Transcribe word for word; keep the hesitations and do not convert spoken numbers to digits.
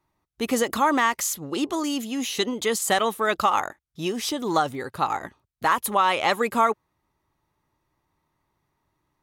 Because at CarMax, we believe you shouldn't just settle for a car. You should love your car. That's why every car...